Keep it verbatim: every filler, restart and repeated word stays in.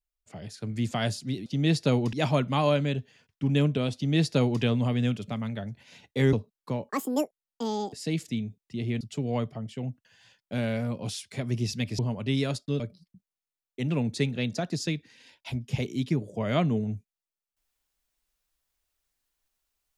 faktisk, som vi faktisk, vi, de mister jo, jeg holdt meget øje med det, du nævnte det også, de mister jo Odell, nu har vi nævnt det snart mange gange. Ariel går også ned. Uh, safetyen, de har hævet to år i pension, uh, og kan, man kan se ham, og det er også noget, der ændrer nogle ting, rent taktisk set, han kan ikke røre nogen.